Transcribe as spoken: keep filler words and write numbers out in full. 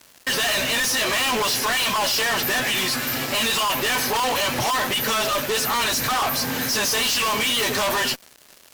that an innocent man was framed by sheriff's deputies and is on death row in part because of dishonest cops. Sensational media coverage